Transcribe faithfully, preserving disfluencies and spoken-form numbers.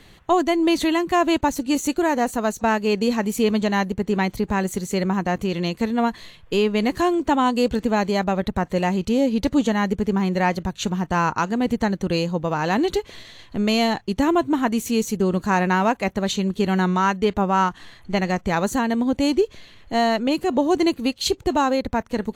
ඔව් දැන් මේ ශ්‍රී ලංකාවේ පසුගිය සිකුරාදා සවස් භාගයේදී හදිසියෙම ජනාධිපති මෛත්‍රීපාල සිරිසේන මහතා තීරණය කරනවා ඒ වෙනකන් තමාගේ ප්‍රතිවාදියා බවට පත් වෙලා හිටිය හිටපු ජනාධිපති මහින්ද රාජපක්ෂ මහතා අගමැති තනතුරේ හොබවාලන්නට. මෙය ඉතාමත්ම හදිසියේ සිදුවුණු කාරණාවක්. ඇත්ත වශයෙන්ම කියනවා නම් මාධ්‍ය පවා දැනගත්තේ අවසාන මොහොතේදී. මේක බොහෝ දිනක වික්ෂිප්තභාවයට පත් කරපු